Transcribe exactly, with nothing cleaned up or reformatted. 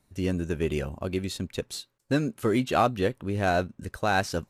at the end of the video. I'll give you some tips. Then for each object, we have the class of